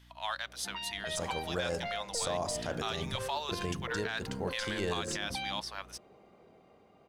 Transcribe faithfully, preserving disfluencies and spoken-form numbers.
our episodes here. It's so like hopefully a red that's gonna be on the sauce way. type of uh, thing. You can go follow us on Twitter at Anime Podcast. We also have this.